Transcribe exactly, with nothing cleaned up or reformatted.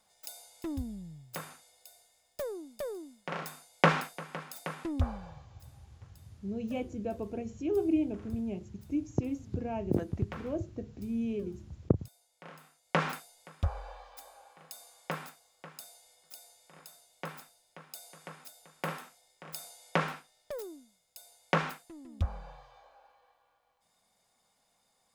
Но я тебя попросила время поменять, и ты все исправила. Ты просто прелесть.